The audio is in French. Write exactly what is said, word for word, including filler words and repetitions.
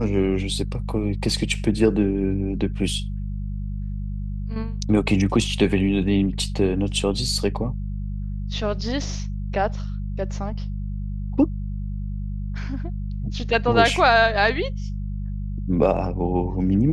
Je, je sais pas quoi- qu'est-ce que tu peux dire de, de plus. Hmm. Mais ok, du coup, si tu devais lui donner une petite euh, note sur dix, ce serait quoi? Sur dix, quatre, quatre, cinq. Quoi? Tu t'attendais à quoi? Wesh. À, à huit? Bah, au, au minimum.